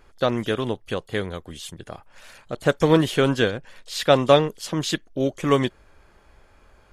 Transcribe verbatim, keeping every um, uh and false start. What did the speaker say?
단계로 높여 대응하고 있습니다. 태풍은 현재 시간당 삼십오 킬로미터